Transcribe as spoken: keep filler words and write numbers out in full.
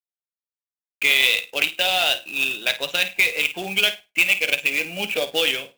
que ahorita la cosa es que el jungla tiene que recibir mucho apoyo